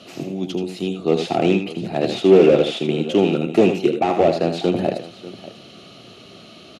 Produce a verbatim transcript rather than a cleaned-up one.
服务中心和响应平台是为了使民众能更解八卦山生态。